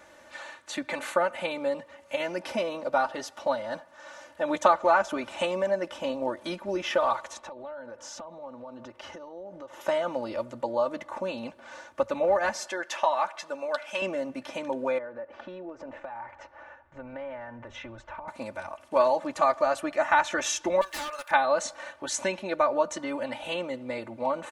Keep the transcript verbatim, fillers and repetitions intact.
to confront Haman and the king about his plan. And we talked last week, Haman and the king were equally shocked to learn that someone wanted to kill the family of the beloved queen. But the more Esther talked, the more Haman became aware that he was in fact the man that she was talking about. Well, we talked last week, Ahasuerus stormed out of the palace, was thinking about what to do, and Haman made one